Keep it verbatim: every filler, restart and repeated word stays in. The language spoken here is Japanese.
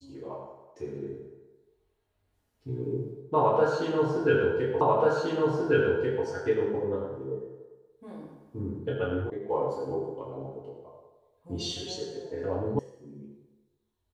気がってる。まあ私の住んでると結構、まあ私の住んでると結構酒どころなんで、うん、うん、やっぱ日本結構あるんですよ、ろくとかななことか密集してて、だから日本